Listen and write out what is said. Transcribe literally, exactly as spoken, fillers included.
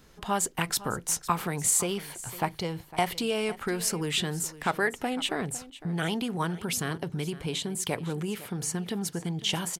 Pause experts offering safe, effective, F D A-approved solutions covered by insurance. ninety-one percent of M I D I patients get relief from symptoms within just